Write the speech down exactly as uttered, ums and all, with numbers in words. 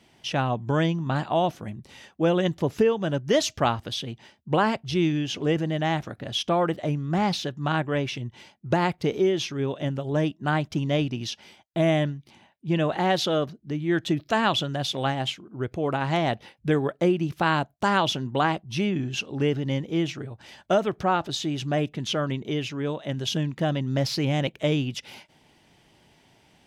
shall bring my offering. Well, in fulfillment of this prophecy, black Jews living in Africa started a massive migration back to Israel in the late nineteen eighties. And, you know, as of the year two thousand, that's the last report I had, there were eighty-five thousand black Jews living in Israel. Other prophecies made concerning Israel and the soon-coming Messianic age